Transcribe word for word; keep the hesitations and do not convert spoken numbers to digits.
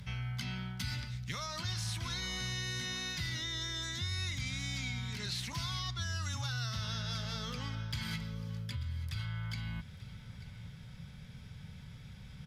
You're as sweet as strawberry wine.